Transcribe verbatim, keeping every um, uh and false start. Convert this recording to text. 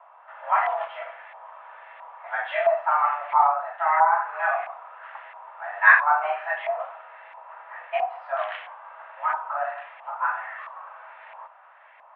One of the children. If a Jew is someone who follows the Torah, no. But it's not what makes a Jew. And if so, one good for others.